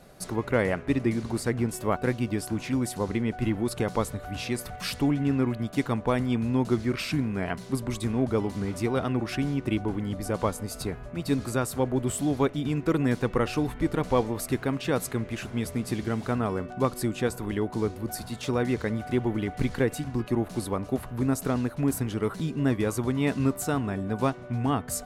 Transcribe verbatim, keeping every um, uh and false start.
края. Передают госагентство. Трагедия случилась во время перевозки опасных веществ в штольне на руднике компании «Многовершинная». Возбуждено уголовное дело о нарушении требований безопасности. Митинг за свободу слова и интернета прошел в Петропавловске-Камчатском, пишут местные телеграм-каналы. В акции участвовали около двадцати человек. Они требовали прекратить блокировку звонков в иностранных мессенджерах и навязывание национального МАКС.